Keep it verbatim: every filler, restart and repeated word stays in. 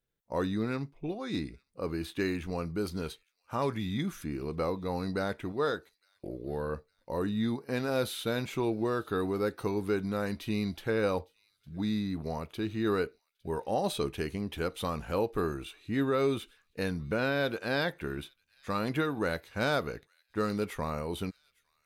Are you an employee of a stage one business? How do you feel about going back to work? Or are you an essential worker with a COVID nineteen tail? We want to hear it. We're also taking tips on helpers, heroes, and bad actors trying to wreak havoc during the trials and